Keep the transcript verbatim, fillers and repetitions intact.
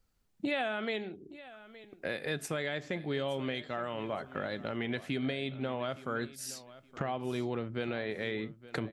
Yeah, I mean, yeah, I mean, it's like I think we all make our own luck, right? I mean, if you made no efforts, probably would have been a, a